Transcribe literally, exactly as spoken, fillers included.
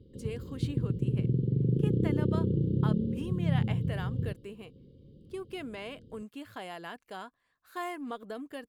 مجھے خوشی ہوتی ہے کہ طلبہ اب بھی میرا احترام کرتے ہیں کیونکہ میں ان کے خیالات کا خیر مقدم کرتا